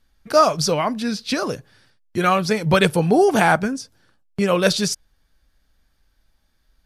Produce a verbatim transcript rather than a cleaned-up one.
up. So I'm just chilling. You know what I'm saying? But if a move happens, you know, let's just